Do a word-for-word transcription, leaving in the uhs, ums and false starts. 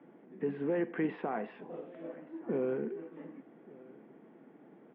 is very precise. Uh,